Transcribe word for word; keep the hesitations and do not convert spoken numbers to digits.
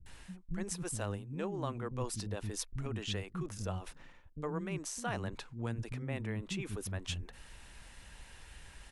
Prince Vasily no longer boasted of his protege Kutuzov, but remained silent when the commander-in-chief was mentioned.